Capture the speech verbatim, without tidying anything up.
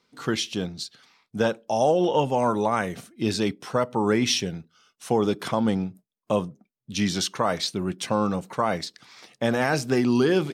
Christians that all of our life is a preparation for the coming of Jesus Christ, the return of Christ. And as they live